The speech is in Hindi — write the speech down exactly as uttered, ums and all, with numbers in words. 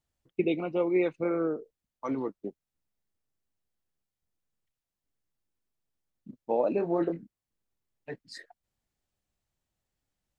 की देखना चाहोगे या फिर हॉलीवुड की? बॉलीवुड। अच्छा।